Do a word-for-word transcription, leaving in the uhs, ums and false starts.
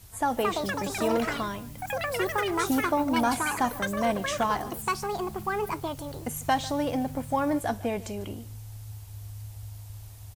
Salvation for humankind. People must suffer many trials, especially in the performance of their duty. Especially in the performance of their duty.